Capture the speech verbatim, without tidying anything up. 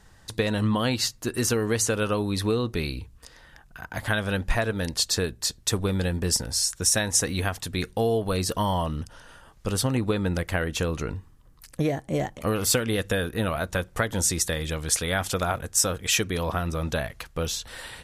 been and might, is there a risk that it always will be, a kind of an impediment to, to, to women in business? The sense that you have to be always on, but it's only women that carry children. Yeah, yeah. Or certainly at the, you know, at the pregnancy stage, obviously. After that, it's, uh, it should be all hands on deck. But